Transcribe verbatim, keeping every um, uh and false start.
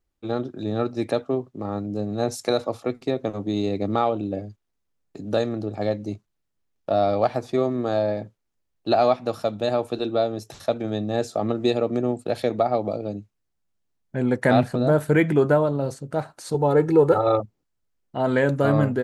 ليوناردو ليوناردو دي كابرو مع عند الناس كده في أفريقيا، كانوا بيجمعوا ال- الدايموند والحاجات دي. فواحد فيهم آه، لقى واحدة وخباها، وفضل بقى مستخبي من الناس وعمال بيهرب منهم، في الآخر باعها وبقى غني. اللي كان عارفه مخباها ده؟ في رجله ده ولا تحت صبع رجله ده؟ اه. اه، اللي هي اه. الدايموند